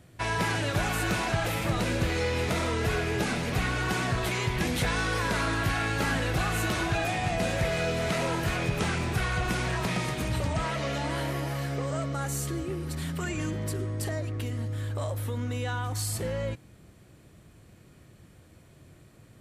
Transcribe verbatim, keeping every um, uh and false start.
I'll say